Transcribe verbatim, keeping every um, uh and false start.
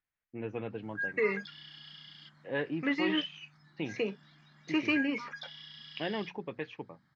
na zona das montanhas. Sim. Uh, e Mas depois. Eu... Sim. Sim, sim, sim, sim diz. Ah, não, desculpa, peço desculpa.